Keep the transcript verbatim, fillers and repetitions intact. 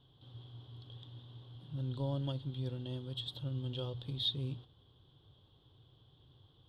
and then go on my computer name, which is Tarun Manjal P C,